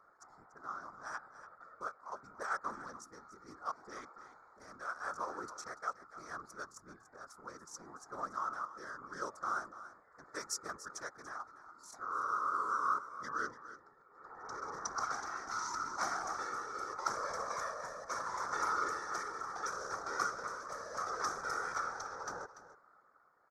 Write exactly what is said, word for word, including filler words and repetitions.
keep an eye on that. But I'll be back on Wednesday to give you an update. And uh, as always, check out the cams. That's the best way to see what's going on out there in real time. And thanks again for checking out. Sir, you ready?